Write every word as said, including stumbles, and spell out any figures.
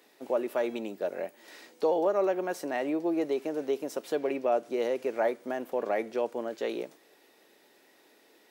Qualify भी नहीं कर रहा है। तो ओवरऑल अगर मैं सिनेरियो को ये देखें तो देखें सबसे बड़ी बात यह है कि right man for right job होना चाहिए।